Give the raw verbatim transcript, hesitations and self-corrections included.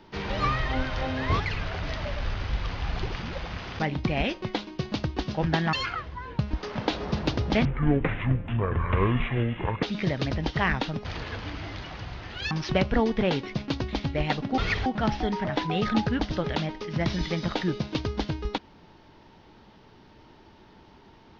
Kwaliteit komt dan langs. Bent u op zoek naar huisholdartikelen met een K van langs bij ProTrade. Wij hebben koelkasten vanaf negen kuub tot en met zesentwintig kuub.